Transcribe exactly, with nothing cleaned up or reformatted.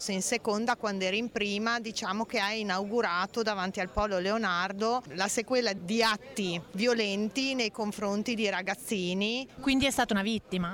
Se in seconda, quando eri in prima, diciamo che hai inaugurato davanti al Polo Leonardo la sequela di atti violenti nei confronti di ragazzini. Quindi è stata una vittima?